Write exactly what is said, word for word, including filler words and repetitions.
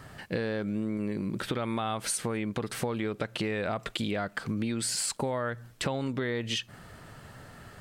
która ma w swoim portfolio takie apki jak Muse Score, Tonebridge,